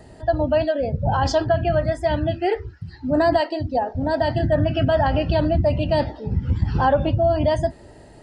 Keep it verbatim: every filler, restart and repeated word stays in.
Mobile और आशंका की वजह से हमने फिर गुना दाखिल किया। गुना दाखिल करने के बाद आगे की हमने तहकीकात की। आरोपी को हिरासत